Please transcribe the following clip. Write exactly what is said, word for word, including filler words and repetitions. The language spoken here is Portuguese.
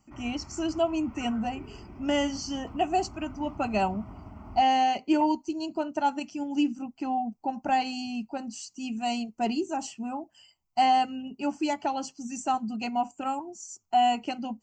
porque as pessoas não me entendem, mas na véspera do apagão, uh, eu tinha encontrado aqui um livro que eu comprei quando estive em Paris, acho eu. Um, eu fui àquela exposição do Game of Thrones, uh, que andou